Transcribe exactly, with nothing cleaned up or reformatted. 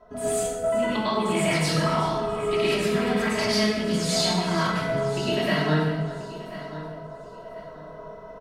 We will always answer the call because real protection means showing up, even that one.